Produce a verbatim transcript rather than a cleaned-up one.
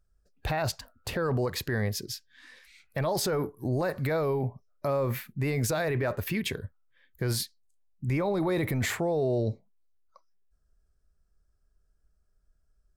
past terrible experiences, and also let go of the anxiety about the future, because the only way to control